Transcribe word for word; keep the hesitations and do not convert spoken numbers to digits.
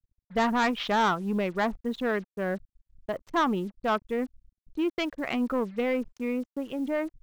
"That I shall, you may rest assured, sir. But tell me, doctor, do you think her ankle very seriously injured?"